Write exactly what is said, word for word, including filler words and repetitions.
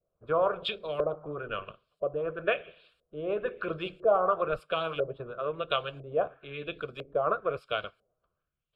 George ഓണക്കൂറിനാണ്. അപ്പൊ അദ്ദേഹത്തിന്റെ ഏത് കൃതിക്കാണ് പുരസ്കാരം ലഭിച്ചത്? അതൊന്ന് കമന്റ് ചെയ്യുക. ഏത് കൃതിക്കാണ് പുരസ്കാരം?